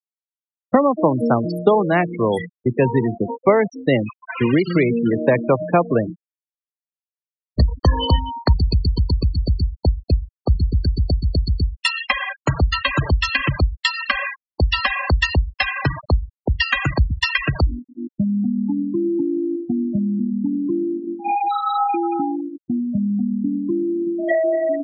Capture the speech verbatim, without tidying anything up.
Permaphone sounds so natural because it is the first synth to recreate the effect of coupling.